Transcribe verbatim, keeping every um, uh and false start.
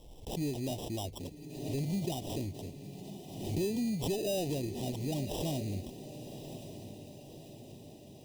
She is just like it. Then you got something. Believe it already has one son.